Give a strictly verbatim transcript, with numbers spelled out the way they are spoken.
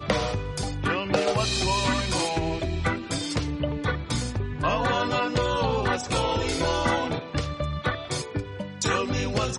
Tell me what's going on. I wanna know what's going on. Tell me what's